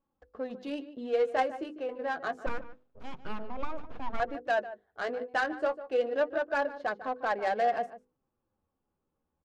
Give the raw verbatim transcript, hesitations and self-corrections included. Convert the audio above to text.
खंयची ईएसआयसी केंद्रां आसात जी एम्ब्युलन्स सेवा दितात आनी तांचो केंद्र प्रकार शाखा कार्यालय आसा?